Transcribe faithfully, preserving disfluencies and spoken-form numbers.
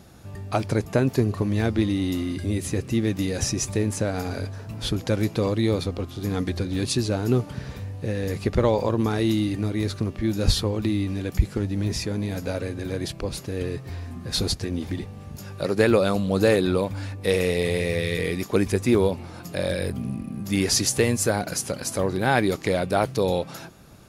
Altrettanto encomiabili iniziative di assistenza sul territorio, soprattutto in ambito diocesano, eh, che però ormai non riescono più da soli nelle piccole dimensioni a dare delle risposte eh, sostenibili. Rodello è un modello eh, di qualitativo eh, di assistenza stra- straordinario che ha dato